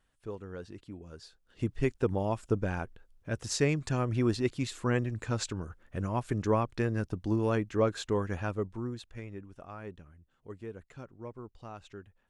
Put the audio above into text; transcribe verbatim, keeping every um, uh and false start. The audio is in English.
filter as Icky was. He picked them off the bat. At the same time, he was Icky's friend and customer, and often dropped in at the Blue Light drugstore to have a bruise painted with iodine or get a cut rubber plastered